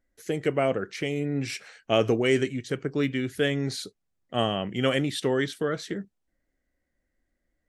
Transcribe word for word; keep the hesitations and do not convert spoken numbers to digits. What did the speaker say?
think about or change uh, the way that you typically do things? Um, you know, any stories for us here?